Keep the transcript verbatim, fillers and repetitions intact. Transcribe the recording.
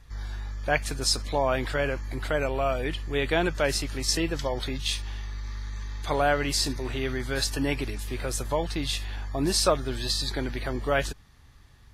back to the supply and create a, and create a load, we are going to basically see the voltage polarity symbol here reverse to negative, because the voltage on this side of the resistor is going to become greater